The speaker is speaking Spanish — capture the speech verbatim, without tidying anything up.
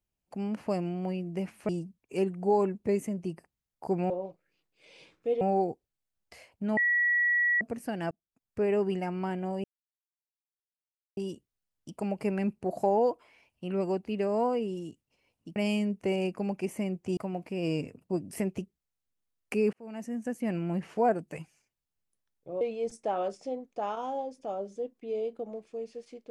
como fue muy de frente, el golpe, sentí como, Oh, pero como no una persona, pero vi la mano y, y, y como que me empujó y luego tiró y, y frente, como que sentí, como que fu- sentí que fue una sensación muy fuerte. ¿y estabas sentada, estabas de pie? ¿Cómo fue esa situación?